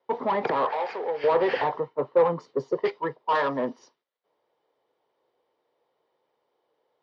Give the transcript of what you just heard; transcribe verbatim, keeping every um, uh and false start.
Points are also awarded after fulfilling specific requirements.